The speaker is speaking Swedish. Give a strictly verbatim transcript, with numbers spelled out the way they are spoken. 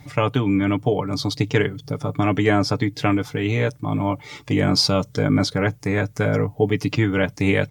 framförallt Ungern och Polen som sticker ut. Därför att man har begränsat yttrandefrihet, man har begränsat eh, mänskliga rättigheter och H B T Q-rättigheter.